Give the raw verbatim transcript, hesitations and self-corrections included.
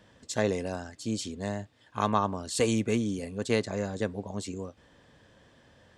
犀利啦！之前呢，啱啱啊四比二贏個車仔啊，真係唔好講笑啊！